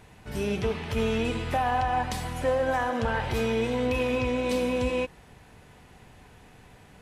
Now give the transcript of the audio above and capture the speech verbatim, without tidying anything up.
Hidup kita selama ini